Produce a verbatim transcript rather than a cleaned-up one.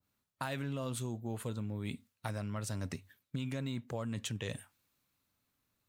I will also go for the movie. అదనమాట సంగతి. మీకు కానీ ఈ పాడ్ నచ్చుంటే